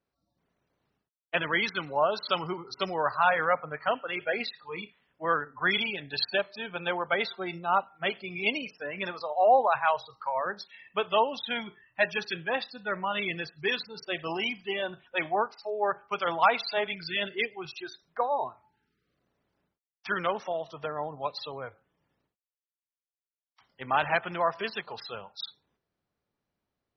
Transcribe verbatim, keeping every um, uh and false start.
And the reason was some who some who were higher up in the company basically were greedy and deceptive, and they were basically not making anything, and it was all a house of cards. But those who had just invested their money in this business they believed in, they worked for, put their life savings in, it was just gone through no fault of their own whatsoever. It might happen to our physical selves.